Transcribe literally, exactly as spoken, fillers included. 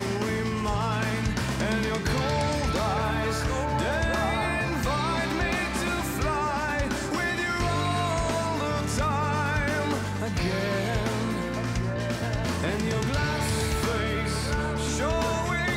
And your glass face showing